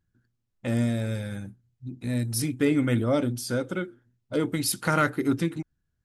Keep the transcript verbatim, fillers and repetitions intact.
é, é, desempenho melhor, etcétera. Aí eu penso, caraca, eu tenho que